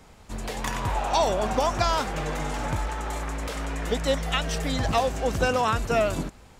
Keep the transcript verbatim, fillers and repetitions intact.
Oh, und Bonga mit dem Anspiel auf Othello Hunter.